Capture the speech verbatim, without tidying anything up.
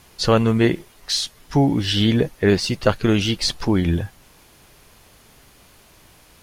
Surnommé Xpujil est le site archéologique Xpuhil.